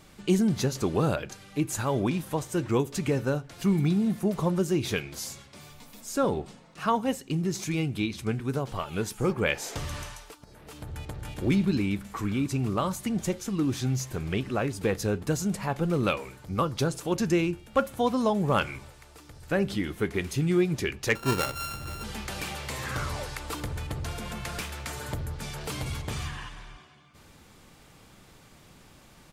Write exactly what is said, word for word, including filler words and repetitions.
isn't just a word, it's how we foster growth together through meaningful conversations. So, how has industry engagement with our partners progressed? We believe creating lasting tech solutions to make lives better doesn't happen alone, not just for today, but for the long run. Thank you for continuing to Tech with us.